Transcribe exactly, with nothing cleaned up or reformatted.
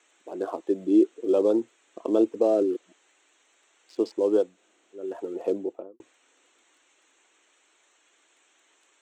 بعدين حطيت دقيق ولبن، عملت بقى الصوص الأبيض اللي إحنا بنحبه، فاهم؟